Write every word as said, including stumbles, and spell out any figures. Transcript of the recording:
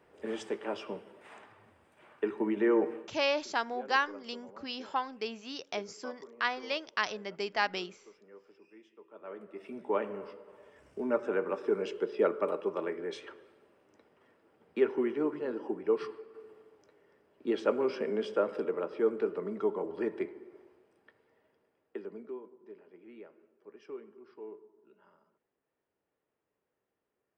En este caso, el jubileo K. Shanmugam, Lim Kui Hong Daisy, and Sun Ailing are in the database. Señor Jesucristo, cada veinticinco años, una celebración especial para toda la Iglesia. Y el jubileo viene de jubiloso. Y estamos en esta celebración del Domingo Gaudete, el Domingo de la Alegría. Por eso incluso